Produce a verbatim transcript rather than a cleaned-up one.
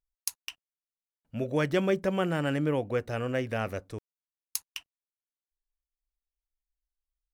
Mũgwanja maita manana nĩ mĩrongo ĩtano na ithathatũ.